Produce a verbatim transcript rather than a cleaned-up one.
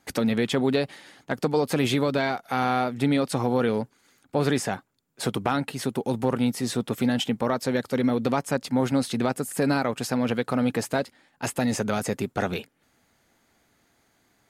kto nevie, čo bude. Tak to bolo celý život a, a vždy mi oco hovoril, pozri sa, sú tu banky, sú tu odborníci, sú tu finanční poradcovia, ktorí majú dvadsať možností, dvadsať scenárov, čo sa môže v ekonomike stať a stane sa dvadsiaty prvý